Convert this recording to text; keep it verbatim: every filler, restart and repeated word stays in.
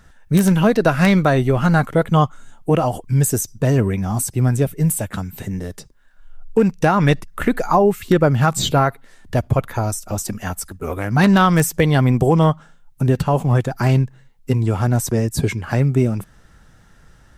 Wir sind heute daheim bei Johanna Kröckner oder auch Misses Bellringers, wie man sie auf Instagram findet. Und damit Glück auf hier beim Herzschlag, der Podcast aus dem Erzgebirge. Mein Name ist Benjamin Brunner und wir tauchen heute ein in Johannas Welt zwischen Heimweh und